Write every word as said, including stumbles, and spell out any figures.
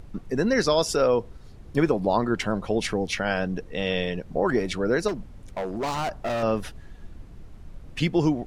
And then there's also maybe the longer term cultural trend in mortgage where there's a, a lot of people who